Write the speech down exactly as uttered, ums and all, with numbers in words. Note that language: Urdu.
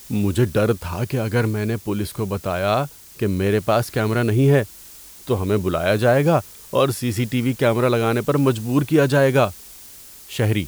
مجھے ڈر تھا کہ اگر میں نے پولیس کو بتایا کہ میرے پاس کیمرا نہیں ہے تو ہمیں بلایا جائے گا اور سی سی ٹی وی کیمرا لگانے پر مجبور کیا جائے گا۔ (شہری)